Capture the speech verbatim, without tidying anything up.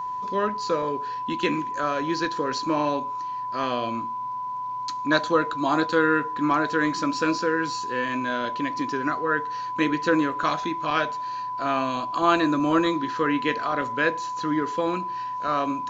support, so you can uh, use it for a small um, network monitor, monitoring some sensors and uh, connecting to the network. Maybe turn your coffee pot uh, on in the morning before you get out of bed through your phone. Um,